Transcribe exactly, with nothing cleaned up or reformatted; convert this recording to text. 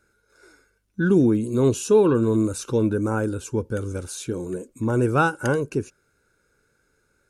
Lui non solo non nasconde mai la sua perversione, ma ne va anche